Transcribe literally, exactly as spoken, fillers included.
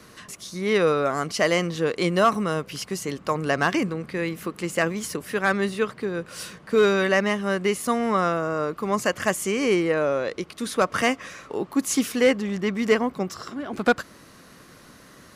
Ce qui est euh, un challenge énorme puisque c'est le temps de la marée. Donc euh, il faut que les services, au fur et à mesure que, que la mer descend, euh, commencent à tracer et, euh, et que tout soit prêt au coup de sifflet du début des rencontres. Oui, on peut pas